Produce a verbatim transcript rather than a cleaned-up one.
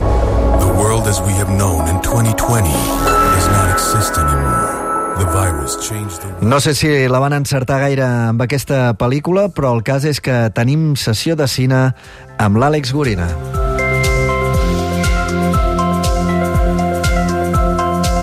The world as we have known in twenty twenty does not exist anymore. The virus changed the world. No sé si la van encertar gaire amb aquesta pel·lícula, però el cas és que tenim sessió de cine amb l'Àlex Gorina.